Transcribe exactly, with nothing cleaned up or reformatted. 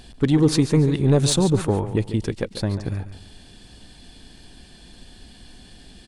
But you will see things that you never saw before, Yakita kept saying to her.